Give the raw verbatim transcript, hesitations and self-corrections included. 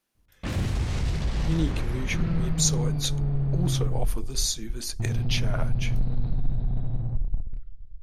Many commercial websites also offer this service at a charge.